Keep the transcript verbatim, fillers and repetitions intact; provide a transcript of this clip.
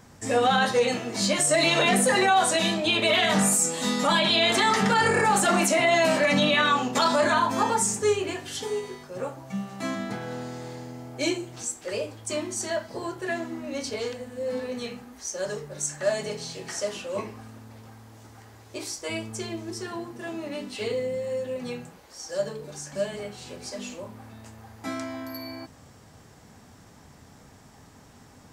Квакин, счастливые слезы небес, поедем по розовым терниям, поправ опостылевший кровь. И встретимся утром вечерним в саду расходящихся шел. И встретимся утром вечерним в саду расходящихся шел.